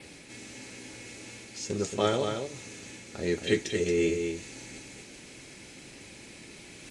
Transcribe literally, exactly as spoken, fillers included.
Cinephiles. I have picked a